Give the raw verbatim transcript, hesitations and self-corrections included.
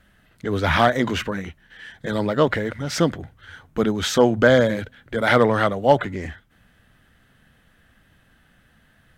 It was a high ankle sprain. And I'm like, okay, that's simple. But it was so bad that I had to learn how to walk again.